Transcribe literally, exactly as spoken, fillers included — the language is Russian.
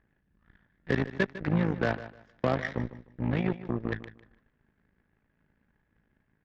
Рецепт гнезда с фаршем на ютубе.